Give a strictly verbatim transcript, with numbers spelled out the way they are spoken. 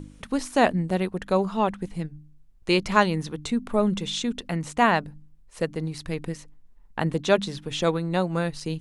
It was certain that it would go hard with him. The Italians were too prone to shoot and stab, said the newspapers, and the judges were showing no mercy.